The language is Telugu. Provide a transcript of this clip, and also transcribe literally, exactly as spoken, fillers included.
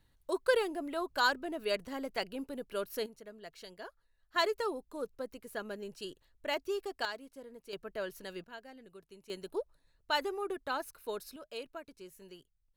ఉక్కు రంగంలో కార్బన వ్యర్థాల తగ్గింపును ప్రోత్సహించడం లక్ష్యంగా హరిత ఉక్కు ఉత్పత్తికి సంబంధించి ప్రత్యేక కార్యాచరణ చేపట్టవలసిన విభాగాలను గుర్తించేందుకు పదమూడు టాస్క్ ఫోర్స్లు ఏర్పాటు చేసింది.